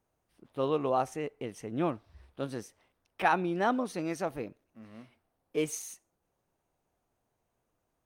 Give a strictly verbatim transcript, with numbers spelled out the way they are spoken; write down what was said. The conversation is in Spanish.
todo lo hace el Señor. Entonces, caminamos en esa fe. Uh-huh. Es